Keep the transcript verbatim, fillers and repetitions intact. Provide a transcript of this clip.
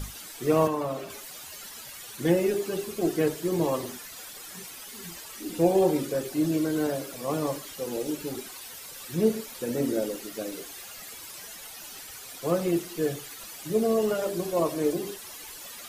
Ja me just sugu käest Jumal soovib, et inimene rajaks oma usu mitte millelegi täiesti, vaid Jumal lubab meil